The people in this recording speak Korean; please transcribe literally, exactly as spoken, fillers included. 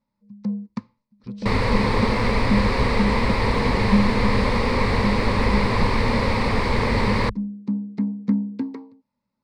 그렇죠.